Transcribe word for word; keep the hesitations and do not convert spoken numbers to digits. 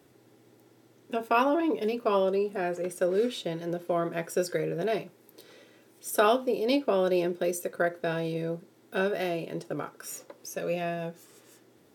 The following inequality has a solution in the form x is greater than a. Solve the inequality and place the correct value of a into the box. So we have